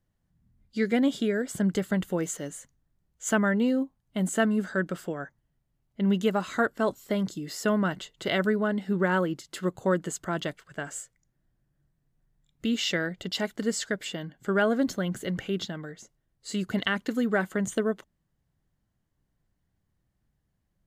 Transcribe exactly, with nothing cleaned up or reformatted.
You're going to hear some different voices. Some are new, and some you've heard before. And we give a heartfelt thank you so much to everyone who rallied to record this project with us. Be sure to check the description for relevant links and page numbers so you can actively reference the report